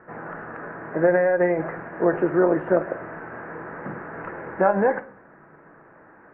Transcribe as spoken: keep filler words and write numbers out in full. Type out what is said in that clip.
and then add ink, which is really simple. Now next